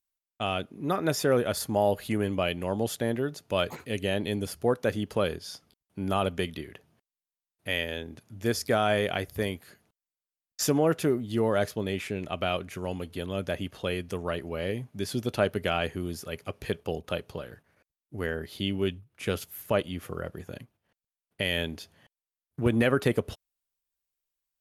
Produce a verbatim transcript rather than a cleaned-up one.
Uh, not necessarily a small human by normal standards, but again, in the sport that he plays, not a big dude. And this guy, I think, similar to your explanation about Jarome Iginla, that he played the right way, this is the type of guy who is like a pit bull type player, where he would just fight you for everything and would never take a